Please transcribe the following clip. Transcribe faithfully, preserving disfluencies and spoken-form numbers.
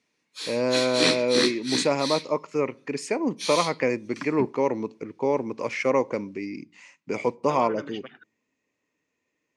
آآ مساهمات أكتر، كريستيانو بصراحة كانت بتيجي له الكور مت الكور متقشّرة وكان بي بيحطها آه، على أنا مش طول. باح